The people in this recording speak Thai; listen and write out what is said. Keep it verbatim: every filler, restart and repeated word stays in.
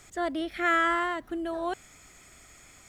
สวัสดีค่ะคุณนุช